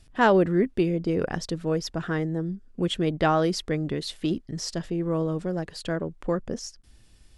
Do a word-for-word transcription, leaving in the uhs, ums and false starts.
"How would root beer do?" asked a voice behind them, which made Dolly spring to his feet and Stuffy roll over like a startled porpoise.